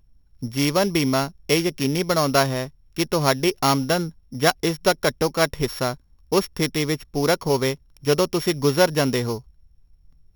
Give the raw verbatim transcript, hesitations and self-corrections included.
ਜੀਵਨ ਬੀਮਾ ਇਹ ਯਕੀਨੀ ਬਣਾਉਂਦਾ ਹੈ ਕਿ ਤੁਹਾਡੀ ਆਮਦਨ ਜਾਂ ਇਸ ਦਾ ਘੱਟੋ-ਘੱਟ ਹਿੱਸਾ ਉਸ ਸਥਿਤੀ ਵਿੱਚ ਪੂਰਕ ਹੋਵੇ ਜਦੋਂ ਤੁਸੀਂ ਗੁਜ਼ਰ ਜਾਂਦੇ ਹੋ।